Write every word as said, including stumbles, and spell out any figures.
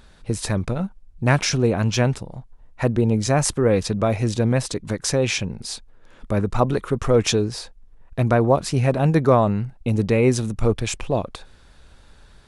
His temper, naturally ungentle, had been exasperated by his domestic vexations, by the public reproaches, and by what he had undergone in the days of the Popish plot.